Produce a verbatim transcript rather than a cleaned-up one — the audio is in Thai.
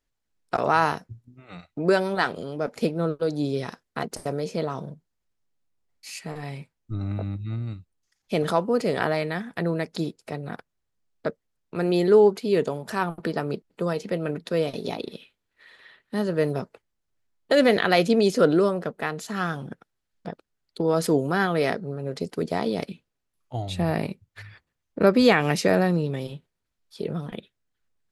แต่ว่าอืมเบื้องหลังแบบเทคโนโลยีอ่ะอาจจะไม่ใช่เราใช่อืมเห็นเขาพูดถึงอะไรนะอนูนากิกันอะแบบมันมีรูปที่อยู่ตรงข้างพีระมิดด้วยที่เป็นมนุษย์ตัวใหญ่ๆน่าจะเป็นแบบน่าจะเป็นอะไรที่มีส่วนร่วมกับการสร้างอะแบบตัวสูงมากเลยอะเป็นมนุษย์ที่ตัวใหญ่ใหญ่อ๋อ ใช่แล้วพี่หยางอะเชื่อเรื่องนี้ไหมคิดว่าไง